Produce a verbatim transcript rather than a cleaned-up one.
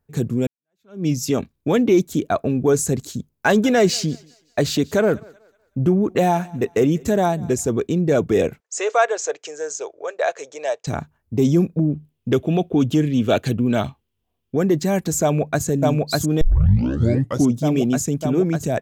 Kaduna National Museum wanda yake a unguwar Sarki. An gina shi a shekarar dubu ɗaya da ɗari tara da saba'in da biyar. Sai fadar Sarkin Zazzau wanda aka gina ta da yumɓu da kuma kogin River Kaduna, wanda jihar ta samo asali sunan kogi mai nisan kilomita